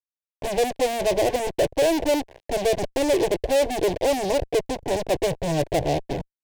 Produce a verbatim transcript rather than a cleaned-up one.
Und wenn Sie Ihre Worte nicht erzählen können, dann werden alle Ihre Tausend und eine Nacht Geschichten in Vergessenheit geraten.